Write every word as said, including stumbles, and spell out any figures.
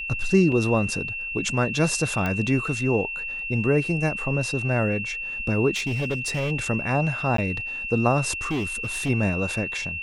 A plea was wanted which might justify the Duke of York in breaking that promise of marriage by which he had obtained from Anne Hyde the last proof of female affection.